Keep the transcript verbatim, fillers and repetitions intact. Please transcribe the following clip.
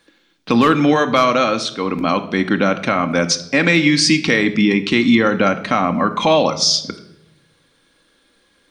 To learn more about us, go to mauck baker dot com. That's M A U C K B A K E R dot com, or call us